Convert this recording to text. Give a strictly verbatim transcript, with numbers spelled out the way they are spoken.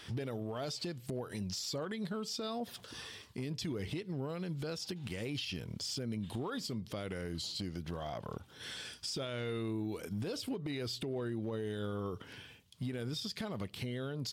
been arrested for inserting herself into a hit-and-run investigation, sending gruesome photos to the driver. So this would be a story where, you know, this is kind of a Karen